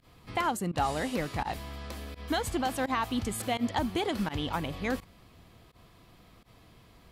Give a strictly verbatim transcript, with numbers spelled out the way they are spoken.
one thousand dollar haircut. Most of us are happy to spend a bit of money on a haircut.